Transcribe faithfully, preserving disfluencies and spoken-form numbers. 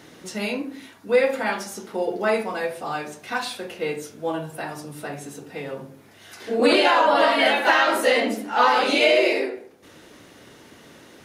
Team, we're proud to support Wave one oh five's Cash for Kids One in a Thousand Faces appeal. We are one in a thousand, are you?